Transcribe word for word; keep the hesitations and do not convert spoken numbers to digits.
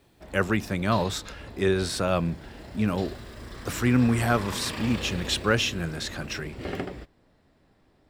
Everything else is, um, you know, the freedom we have of speech and expression in this country.